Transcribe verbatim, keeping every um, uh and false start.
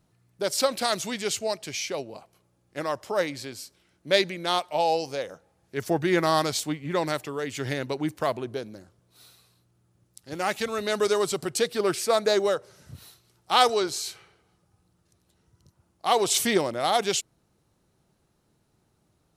that sometimes we just want to show up, and our praise is maybe not all there. If we're being honest, we, you don't have to raise your hand, but we've probably been there. And I can remember there was a particular Sunday where I was, I was feeling it. I just